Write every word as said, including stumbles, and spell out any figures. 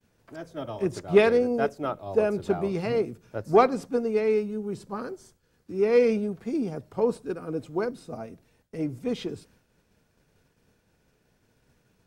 That's not all it's, it's about. Getting That's not all them it's to about. behave. That's what has been the A A U response? The A A U P has posted on its website a vicious